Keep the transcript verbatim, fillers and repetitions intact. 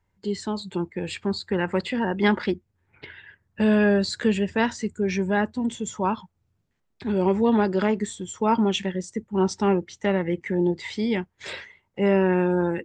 d'essence, donc heu, je pense que la voiture, elle a bien pris. Heu, ce que je vais faire, c'est que je vais attendre ce soir. Heu, envoie-moi Greg ce soir. Moi, je vais rester pour l'instant à l'hôpital avec, heu, notre fille. Heu